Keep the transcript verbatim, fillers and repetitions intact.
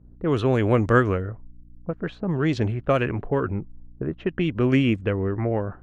There was only one burglar, but for some reason he thought it important that it should be believed there were more.